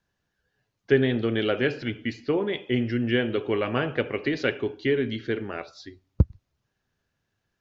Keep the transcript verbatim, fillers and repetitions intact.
Tenendo nella destra il pistone e ingiungendo con la manca protesa al cocchiere di fermarsi.